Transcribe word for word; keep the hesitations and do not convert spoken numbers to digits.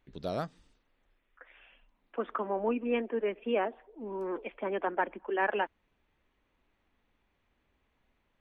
Diputada. Pues como muy bien tú decías, este año tan particular, la